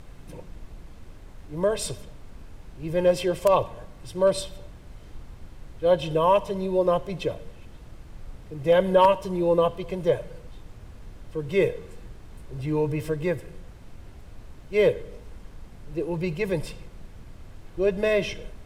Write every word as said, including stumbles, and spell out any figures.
Be merciful, even as your Father is merciful. Judge not, and you will not be judged. Condemn not, and you will not be condemned. Forgive, and you will be forgiven. Give, and it will be given to you. Good measure,